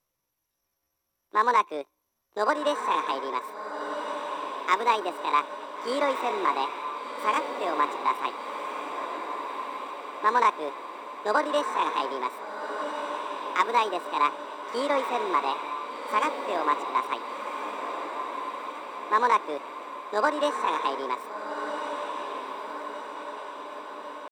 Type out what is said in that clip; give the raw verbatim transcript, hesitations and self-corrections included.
まもなく上り列車が入ります。危ないですから黄色い線まで下がってお待ちください。まもなく上り列車が入ります。危ないですから黄色い線まで下がってお待ちください。まもなく上り列車が入ります。